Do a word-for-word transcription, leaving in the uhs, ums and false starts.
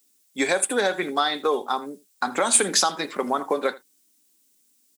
you have to have in mind, though, I'm I'm transferring something from one contract